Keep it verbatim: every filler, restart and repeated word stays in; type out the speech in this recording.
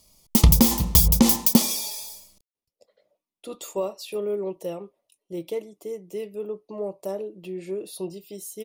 Toutefois, sur le long terme, les qualités développementales du jeu sont difficiles